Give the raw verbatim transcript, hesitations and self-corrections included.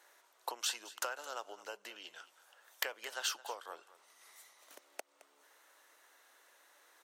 com si dubtara de la bondat divina, que havia de socórrer-lo.